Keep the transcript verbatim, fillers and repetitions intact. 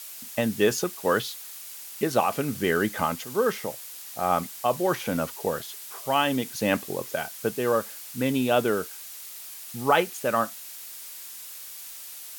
And this, of course, is often very controversial. Um, abortion, of course, prime example of that. But there are many other rights that aren't